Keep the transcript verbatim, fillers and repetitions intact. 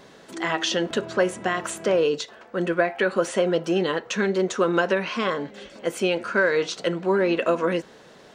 Action took place backstage when director Jose Medina turned into a mother hen as he encouraged and worried over his